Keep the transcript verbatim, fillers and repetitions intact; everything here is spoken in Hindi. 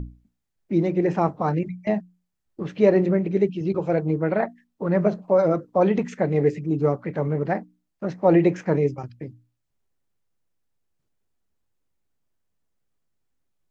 पीने के लिए साफ पानी नहीं है, उसकी अरेंजमेंट के लिए किसी को फर्क नहीं पड़ रहा है. उन्हें बस पॉलिटिक्स करनी है बेसिकली, जो आपके टर्म में बताए, बस पॉलिटिक्स करनी है इस बात पे.